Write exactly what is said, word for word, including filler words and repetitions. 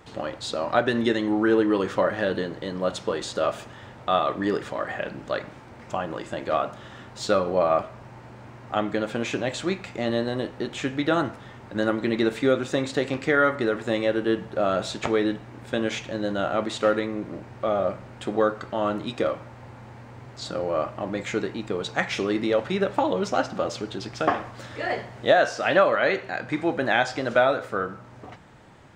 point. So I've been getting really, really far ahead in, in Let's Play stuff. Uh, really far ahead, like, finally, thank God. So, uh, I'm going to finish it next week, and, and then it, it should be done. And then I'm going to get a few other things taken care of, get everything edited, uh, situated, finished, and then uh, I'll be starting uh, to work on Eco. So uh, I'll make sure that Eco is actually the L P that follows Last of Us, which is exciting. Good. Yes, I know, right? People have been asking about it for